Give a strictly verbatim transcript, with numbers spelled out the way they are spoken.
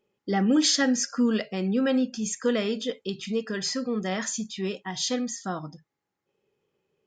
La Moulsham School and Humanities College est une école secondaire située à Chelmsford.